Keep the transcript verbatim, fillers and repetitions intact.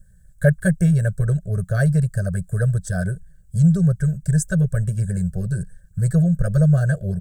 கட்கட்டே எனப்படும் ஒரு காய்கறி கலவை குழம்புச்சாறு இந்து மற்றும் கிறிஸ்தவ பண்டிகைகளின் போது மிகவும் பிரபலமான ஓர்